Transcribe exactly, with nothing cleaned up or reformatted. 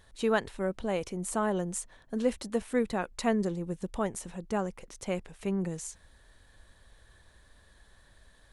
She went for a plate in silence and lifted the fruit out tenderly with the points of her delicate taper fingers.